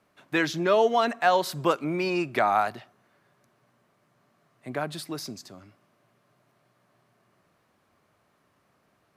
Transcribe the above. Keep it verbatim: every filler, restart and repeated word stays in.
There's no one else but me, God. And God just listens to him.